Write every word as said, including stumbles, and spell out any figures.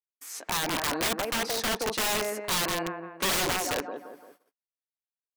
and labour shortages and racism.